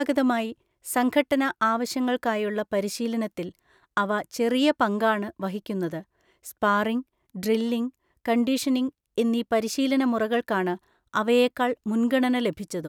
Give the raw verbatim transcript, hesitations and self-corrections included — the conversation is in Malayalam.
പരമ്പരാഗതമായി സംഘട്ടന ആവശ്യങ്ങൾക്കായുള്ള പരിശീലനത്തിൽ അവ ചെറിയ പങ്കാണ് വഹിക്കുന്നത്; സ്പാറിംഗ്, ഡ്രില്ലിംഗ്, കണ്ടീഷനിംഗ് എന്നീ പരിശീലന മുറകൾക്കാണ് അവയേക്കാൾ മുൻഗണന ലഭിച്ചതും.